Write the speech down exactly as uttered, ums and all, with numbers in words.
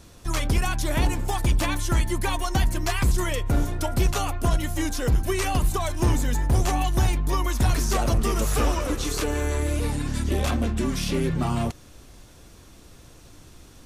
Get out your head and fucking capture it. You got one life to master it. Don't give up on your future. We all start losers. We're all late bloomers. Gotta struggle through the sewers. I don't give a fuck what you say. Yeah, I'ma do shit my way.